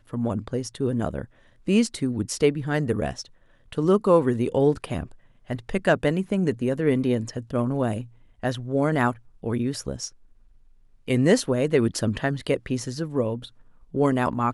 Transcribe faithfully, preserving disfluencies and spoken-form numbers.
from one place to another, these two would stay behind the rest to look over the old camp and pick up anything that the other Indians had thrown away as worn out or useless. In this way, they would sometimes get pieces of robes, worn-out